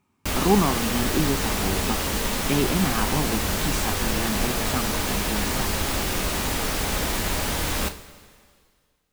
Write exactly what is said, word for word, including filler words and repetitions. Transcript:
Runollinen iltahuuto ei enää ollut kissapöydän eikä sammasten työtä.